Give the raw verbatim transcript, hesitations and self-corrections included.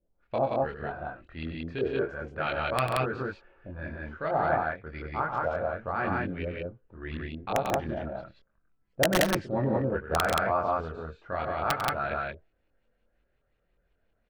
phosphorus, P two, that's diphosphorus, and then tri for the oxide, tri means we have three oxygen atoms. That makes one more for diphosphorus trioxide.